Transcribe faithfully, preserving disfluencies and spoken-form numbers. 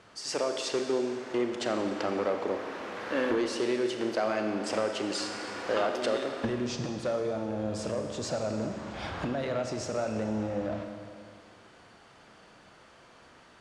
ስራዎች የሉም ይሄን ብቻ ነው የምታንጎራጉረው ወይስ ሌሎች ድምጻውያን ስራዎችንስ አትጫወተው? ሌሎች ድምጻውያን ስራዎች እሰራለሁ እና የራሴ ስራ አለኝ